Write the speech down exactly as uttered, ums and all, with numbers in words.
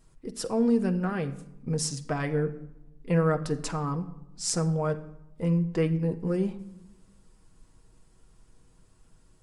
"It's only the knife, Missus Baggert," interrupted Tom, somewhat indignantly.